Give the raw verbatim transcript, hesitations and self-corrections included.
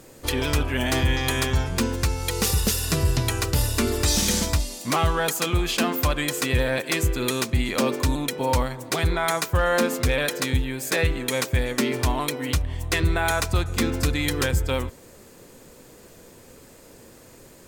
children. My resolution for this year is to be a good boy. When I first met you, you said you were very hungry, and I took you to the restaurant.